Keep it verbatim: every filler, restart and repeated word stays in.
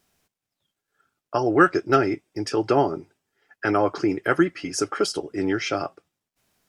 I'll work at night until dawn, and I'll clean every piece of crystal in your shop.